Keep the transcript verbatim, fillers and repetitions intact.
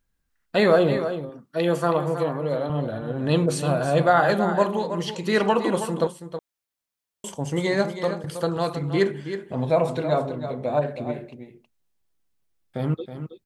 ايوه ايوه ايوه ايوه فاهمك، ممكن يعملوا اعلان ولا اعلانين بس ه- هيبقى عائدهم برضو مش كتير برضو. بس انت بص، خمسمية جنيه ده تضطر تستنى وقت كبير لما تعرف ترجع ب- ب- بعائد كبير. فاهمني؟